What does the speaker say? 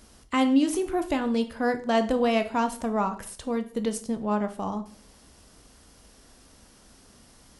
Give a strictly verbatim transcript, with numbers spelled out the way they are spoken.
And musing profoundly, Kurt led the way across the rocks towards the distant waterfall.